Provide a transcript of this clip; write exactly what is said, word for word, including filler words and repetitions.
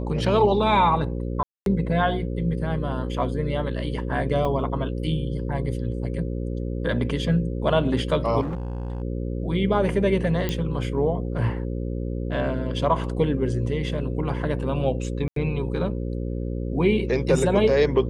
كنت شغال والله على التيم بتاعي التيم بتاعي ما مش عاوزين يعمل اي حاجه ولا عمل اي حاجه في الحاجه في الابلكيشن، وانا اللي اشتغلت اه كله. وبعد كده جيت اناقش المشروع. آه شرحت كل البرزنتيشن وكل حاجه تمام ومبسوطين مني وكده. انت اللي كنت والزمايل قايم